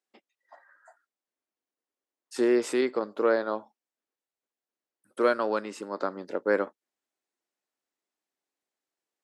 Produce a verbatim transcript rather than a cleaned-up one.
Sí, sí, con Trueno. Trueno buenísimo también, trapero.